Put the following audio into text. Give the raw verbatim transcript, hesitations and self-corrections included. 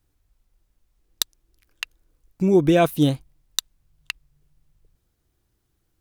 Kúngo be afiɛ